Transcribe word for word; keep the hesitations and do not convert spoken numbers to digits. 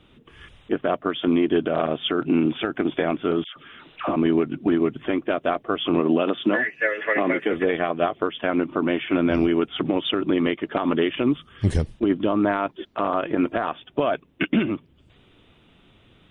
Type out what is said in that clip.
if that person needed uh, certain circumstances, um, we would we would think that that person would let us know um, because they have that firsthand information, and then we would most certainly make accommodations. Okay. We've done that uh, in the past, but